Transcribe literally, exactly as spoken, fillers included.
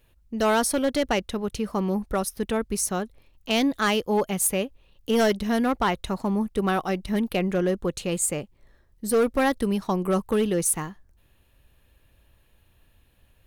দৰাচলতে পাঠ্যপুথিসমূহ প্ৰস্তুতৰ পিছত এন আই অ এছে এই অধ্যয়নৰ পাঠ্যসমূহ তোমাৰ অধ্যয়ন কেন্দ্ৰলৈ পঠিয়াইছে যৰ পৰা তুমি সংগ্ৰহ কৰি লৈছা।